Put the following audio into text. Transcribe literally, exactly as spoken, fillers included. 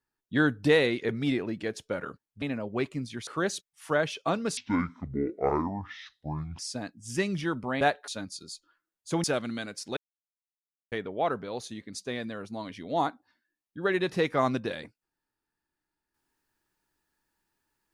your day immediately gets better. And awakens your crisp, fresh, unmistakable Irish Spring scent. Zings your brain that senses. So in seven minutes later, pay the water bill so you can stay in there as long as you want. You're ready to take on the day.